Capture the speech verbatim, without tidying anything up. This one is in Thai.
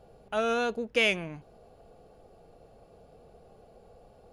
เออกูเก่ง